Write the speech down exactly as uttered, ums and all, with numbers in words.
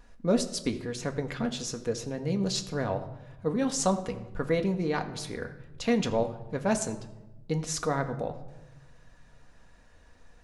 Most speakers have been conscious of this in a nameless thrill, a real something pervading the atmosphere, tangible, evanescent, indescribable.